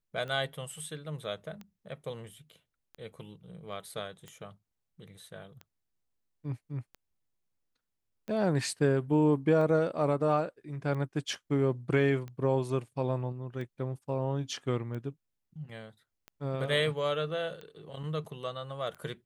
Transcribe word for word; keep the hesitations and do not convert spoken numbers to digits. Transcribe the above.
Ben iTunes'u sildim zaten. Apple Müzik e, kul- var sadece şu an bilgisayarda. Hı hı. Yani işte bu bir ara arada internette çıkıyor Brave browser falan, onun reklamı falan, onu hiç görmedim. Evet. Brave Ee, bu arada onun da kullananı var.